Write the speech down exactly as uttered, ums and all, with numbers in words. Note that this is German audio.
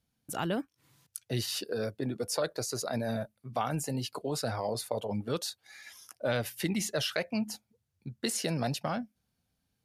uns alle? Ich äh, bin überzeugt, dass das eine wahnsinnig große Herausforderung wird. Äh, finde ich es erschreckend, ein bisschen manchmal.